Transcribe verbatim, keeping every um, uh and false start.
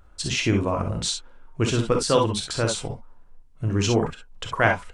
to eschew violence, which is but seldom successful, and resort to craft.